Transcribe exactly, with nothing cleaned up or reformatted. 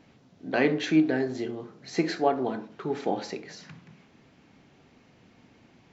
nine three nine Zero six one one two four six